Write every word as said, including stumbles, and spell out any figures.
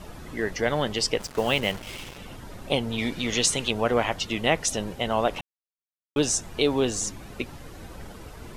your adrenaline just gets going, and and you you're just thinking, what do I have to do next, and and all that kind of, it was it was